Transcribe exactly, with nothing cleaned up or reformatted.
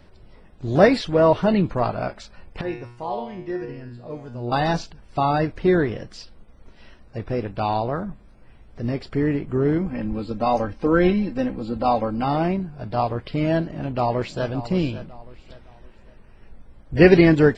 Lacewell Hunting Products paid the following dividends over the last five periods. They paid a dollar. The next period it grew and was a dollar three. Then it was a dollar nine, a dollar ten, and a dollar seventeen. Dividends are